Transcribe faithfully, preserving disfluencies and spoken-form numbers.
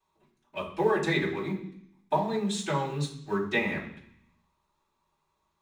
Authoritatively, falling stones were damned.